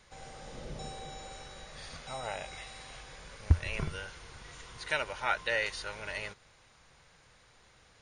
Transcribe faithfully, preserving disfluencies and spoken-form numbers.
Alright. I'm going to aim the... It's kind of a hot day, so I'm going to aim...